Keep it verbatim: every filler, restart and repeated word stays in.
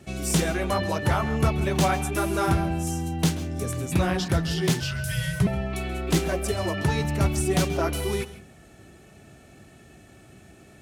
И серым облакам наплевать на нас, если знаешь, как жить. Не хотела плыть, как всем, так плыть.